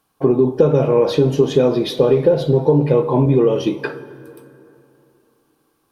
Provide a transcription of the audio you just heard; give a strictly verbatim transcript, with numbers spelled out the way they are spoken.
Producte de relacions socials històriques no com quelcom biològic.